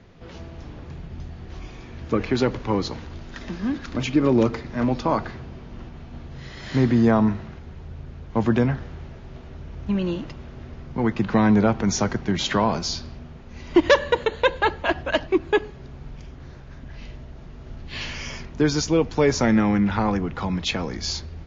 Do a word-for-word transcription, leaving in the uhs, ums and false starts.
Look, here's our proposal. Mm-hmm. Why don't you give it a look, and we'll talk. Maybe, um, over dinner? You mean eat? Well, we could grind it up and suck it through straws. There's this little place I know in Hollywood called Michelli's.